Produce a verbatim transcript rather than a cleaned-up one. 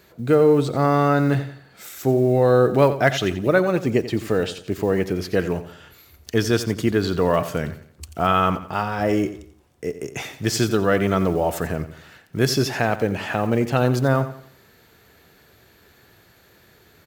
goes on for, well, actually, what I wanted to get to first before I get to the schedule is this Nikita Zadorov thing. Um, I, it, this is the writing on the wall for him. This has happened how many times now?